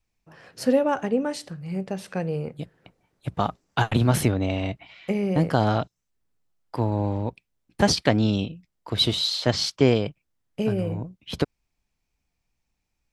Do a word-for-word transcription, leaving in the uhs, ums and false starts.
それはありましたね、確かに。や、やっぱありますよね。ええ、なんか、こう、確かに、こう出社して、ええ、あの、人